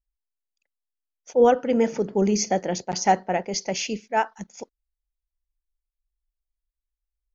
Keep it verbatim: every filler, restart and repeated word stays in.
Fou el primer futbolista traspassat per aquesta xifra at fu